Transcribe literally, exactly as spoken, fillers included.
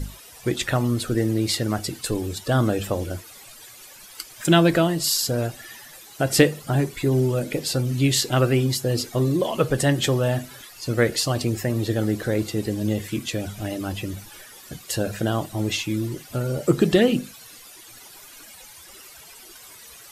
which comes within the Cinematic Tools download folder. For now though guys, uh, that's it. I hope you'll uh, get some use out of these. There's a lot of potential there. Some very exciting things are going to be created in the near future, I imagine. But uh, for now, I wish you uh, a good day.